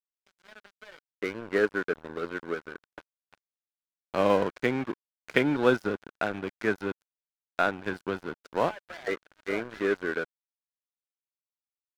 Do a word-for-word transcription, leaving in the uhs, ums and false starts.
King Gizzard and the Lizard Wizard. Oh, King King Lizard and the Gizzard and his wizards. What? King Gizzard and